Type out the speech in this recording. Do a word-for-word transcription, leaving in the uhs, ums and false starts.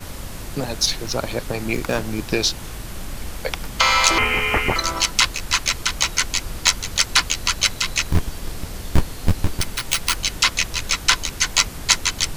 That's because I hit my mute and mute this. Wait.